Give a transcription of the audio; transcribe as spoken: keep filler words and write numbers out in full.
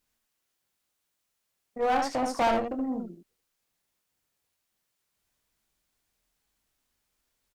Eu acho que é uns quarenta minutos.